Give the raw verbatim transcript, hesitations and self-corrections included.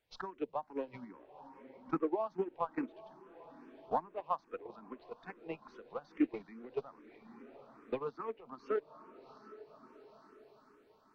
Let's go to Buffalo, New York, to the Roswell Park Institute, one of the hospitals in which the techniques of rescue breathing were developed. The result of research